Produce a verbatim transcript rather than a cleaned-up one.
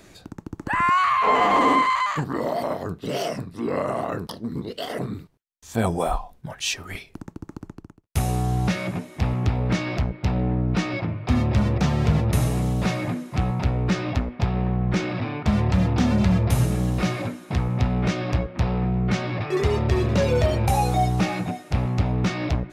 Farewell, mon chéri.